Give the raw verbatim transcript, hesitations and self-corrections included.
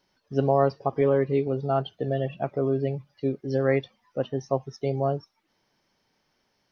Zamora's popularity was not diminished after losing to Zarate, but his self-esteem was.